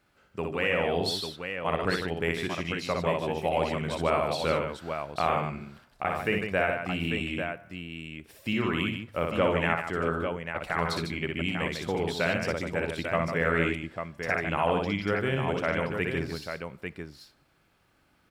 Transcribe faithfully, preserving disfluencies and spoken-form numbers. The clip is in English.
the whales on a predictable basis, you need some level of volume as well. So um, I think that the theory of going after accounts in B two B makes total sense. I think that it's become very technology driven, which I don't think is